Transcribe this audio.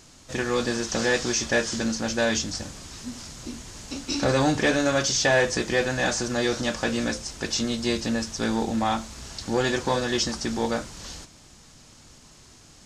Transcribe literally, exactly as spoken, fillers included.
Природа заставляет его считать себя наслаждающимся. Когда ум преданного очищается и преданный осознает необходимость подчинить деятельность своего ума воле Верховной Личности Бога,